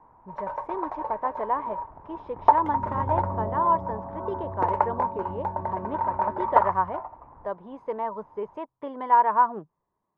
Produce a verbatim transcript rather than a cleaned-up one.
जब से मुझे पता चला है कि शिक्षा मंत्रालय कला और संस्कृति के कार्यक्रमों के लिए धन में कटौती कर रहा है, तभी से मैं गुस्से से तिलमिला रहा हूँ।